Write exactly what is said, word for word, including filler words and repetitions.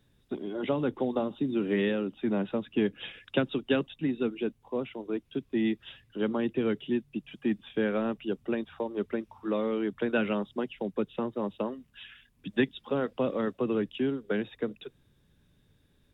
un genre de condensé du réel, tu sais, dans le sens que quand tu regardes tous les objets de proche, on dirait que tout est vraiment hétéroclite, puis tout est différent, puis il y a plein de formes, il y a plein de couleurs, il y a plein d'agencements qui font pas de sens ensemble. Puis dès que tu prends un pas, un pas de recul, ben là, c'est comme tout